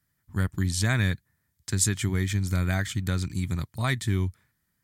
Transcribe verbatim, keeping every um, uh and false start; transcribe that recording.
represent it to situations that it actually doesn't even apply to,